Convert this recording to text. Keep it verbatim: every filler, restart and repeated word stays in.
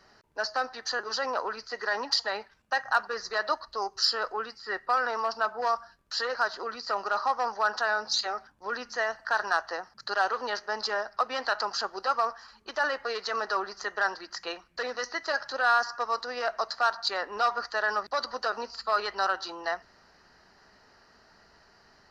nastąpi przedłużenie ulicy Granicznej, tak aby z wiaduktu przy ulicy Polnej można było przejechać ulicą Grochową, włączając się w ulicę Karnaty, która również będzie objęta tą przebudową i dalej pojedziemy do ulicy Brandwickiej. To inwestycja, która spowoduje otwarcie nowych terenów pod budownictwo jednorodzinne.